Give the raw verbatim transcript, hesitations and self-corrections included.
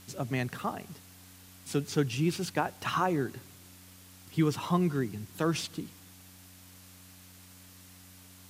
of mankind. So, so Jesus got tired. He was hungry and thirsty.